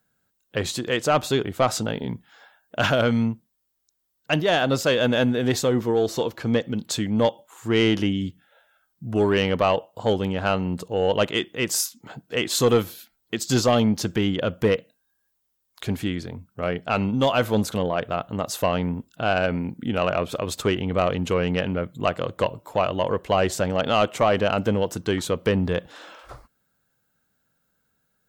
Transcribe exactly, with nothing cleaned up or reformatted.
It's just, it's absolutely fascinating. Um, and yeah, and I say, and, and this overall sort of commitment to not really worrying about holding your hand, or like it, it's it's sort of it's designed to be a bit confusing, right? And not everyone's going to like that, and that's fine. Um, you know, like I was I was tweeting about enjoying it, and like I got quite a lot of replies saying like, "No, I tried it, I didn't know what to do, so I binned it."